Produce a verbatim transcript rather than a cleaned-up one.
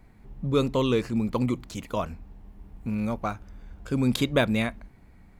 เบื้องต้นเลยคือมึงต้องหยุดคิดก่อนมึงออกปะคือมึงคิดแบบเนี้ย